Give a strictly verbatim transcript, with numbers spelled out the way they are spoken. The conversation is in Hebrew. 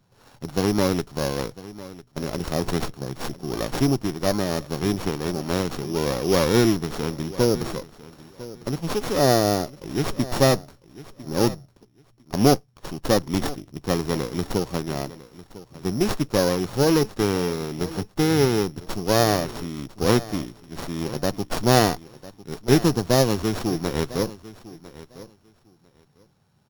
הדברים האלה כבר, אני, אני חייב חושב שכבר הפסיקו להאשים אותי, וגם הדברים שאליהם אומר שהוא האל ושאין בלתו בסוף. אני חושב שיש לי צד מאוד עמוק שהוא צד מיסטי, נקרא לזה לצורך העניין. במיסטיקה היכולת לבטא בצורה שהיא פואטית ושהיא רבת עוצמה את הדבר הזה שהוא מעבר,